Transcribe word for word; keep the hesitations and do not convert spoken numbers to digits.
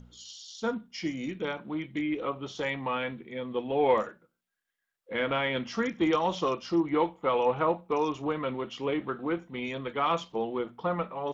sent ye that we be of the same mind in the Lord. And I entreat thee also, true yokefellow, help those women which labored with me in the gospel, with Clement also